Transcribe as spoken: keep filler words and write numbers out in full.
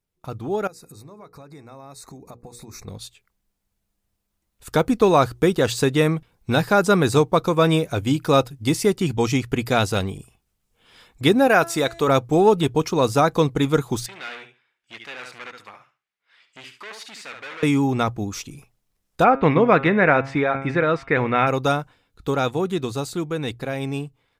a dôraz znova kladie na lásku a poslušnosť. V kapitolách päť až sedem nachádzame zopakovanie a výklad desiatich Božích prikázaní. Generácia, ktorá pôvodne počula zákon pri vrchu Sinaj, je teraz mŕtva. Ich kosti sa belejú na púšti. Táto nová generácia izraelského národa, ktorá vôjde do zasľúbenej krajiny,